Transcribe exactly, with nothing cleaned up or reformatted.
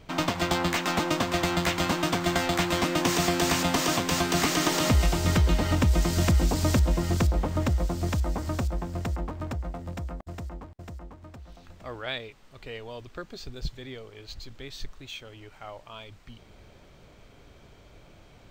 Alright, okay, well the purpose of this video is to basically show you how I beat